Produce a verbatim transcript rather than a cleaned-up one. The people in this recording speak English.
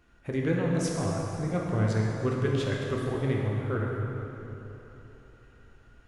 Had he been on the spot, the uprising would have been checked before anyone heard of it.